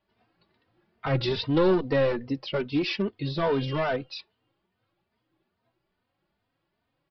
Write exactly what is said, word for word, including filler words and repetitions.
I just know that the tradition is always right.